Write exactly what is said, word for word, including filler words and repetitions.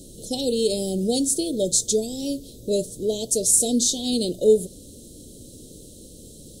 Cloudy, and Wednesday looks dry with lots of sunshine and over